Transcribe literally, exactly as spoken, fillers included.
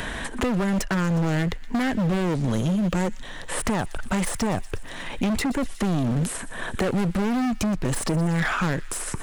They went onward, not boldly, but step by step, into the themes that were brewing deepest in their hearts.